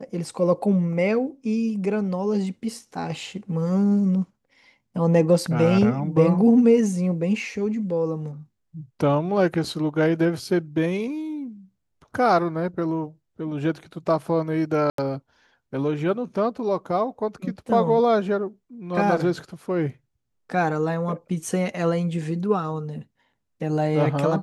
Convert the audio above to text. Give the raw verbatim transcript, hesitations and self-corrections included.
Eles colocam mel e granolas de pistache. Mano, é um negócio bem, bem Caramba. gourmetzinho, bem show de bola, mano. Então, moleque, esse lugar aí deve ser bem caro, né? Pelo, pelo jeito que tu tá falando aí da. Elogiando tanto o local, quanto que tu pagou Então, lá, geral, na- nas cara, vezes que tu foi? cara, lá é uma pizza, ela é individual, né? Ela é aquela Aham.